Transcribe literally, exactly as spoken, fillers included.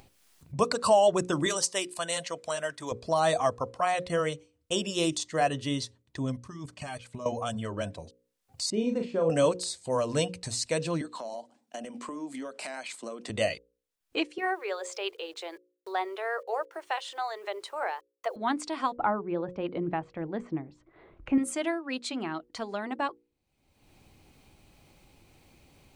Book a call with the Real Estate Financial Planner to apply our proprietary eighty-eight strategies to improve cash flow on your rentals. See the show notes for a link to schedule your call and improve your cash flow today. If you're a real estate agent, lender, or professional inventora that wants to help our real estate investor listeners, consider reaching out to learn about